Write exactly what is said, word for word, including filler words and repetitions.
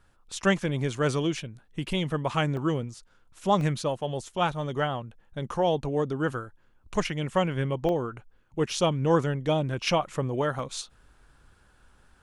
Strengthening his resolution, he came from behind the ruins, flung himself almost flat on the ground, and crawled toward the river, pushing in front of him a board, which some northern gun had shot from the warehouse.